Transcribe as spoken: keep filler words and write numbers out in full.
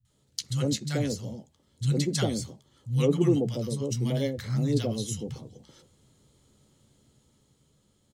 전 직장에서 전 직장에서 월급을 못 받아서 주말에 강의 잡아서 수업하고